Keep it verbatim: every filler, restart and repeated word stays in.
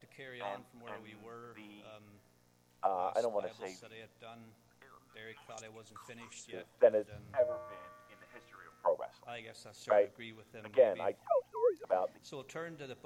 To carry on from where we were, um, uh, I don't want to say study had done. Derek thought I wasn't finished yet. Than has um, ever been in the history of pro wrestling. I guess I sort of right? agree with him. Again, maybe. I tell stories about. So we'll turn to the